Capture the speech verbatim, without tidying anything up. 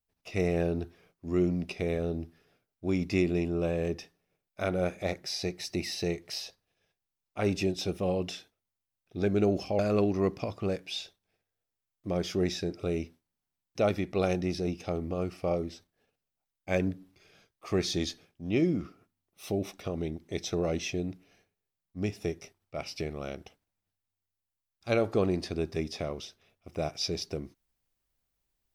Cairn, Rune Cairn, We Deal in Lead, Anna X sixty-six, Agents of Odd, Liminal Horror, Order Apocalypse, most recently David Blandy's Eco Mofos, and Chris's new forthcoming iteration, Mythic Bastionland. And I've gone into the details of that system.